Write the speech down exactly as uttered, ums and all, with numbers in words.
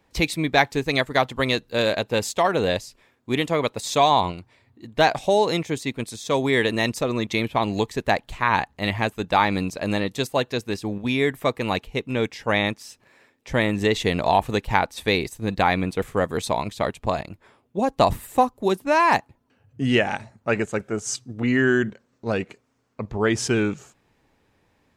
takes me back to the thing I forgot to bring it uh, at the start of this. We didn't talk about the song. That whole intro sequence is so weird, and then suddenly James Bond looks at that cat, and it has the diamonds, and then it just like does this weird fucking like hypno-trance transition off of the cat's face, and the Diamonds Are Forever song starts playing. What the fuck was that? Yeah, like it's like this weird, like abrasive